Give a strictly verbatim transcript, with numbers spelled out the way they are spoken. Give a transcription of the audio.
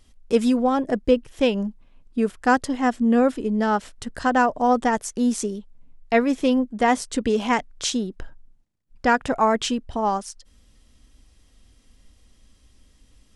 If you want a big thing, you've got to have nerve enough to cut out all that's easy, everything that's to be had cheap. Doctor Archie paused.